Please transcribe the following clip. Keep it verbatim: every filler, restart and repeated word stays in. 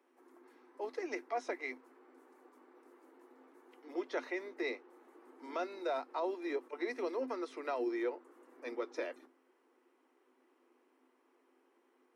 ¿A ustedes les pasa que mucha gente manda audio? Porque viste, cuando vos mandas un audio en WhatsApp,